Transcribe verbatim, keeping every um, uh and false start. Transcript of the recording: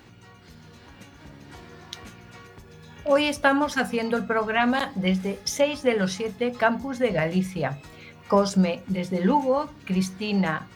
Hoy estamos haciendo el programa desde seis de los siete campus de Galicia. Cosme desde Lugo, Cristina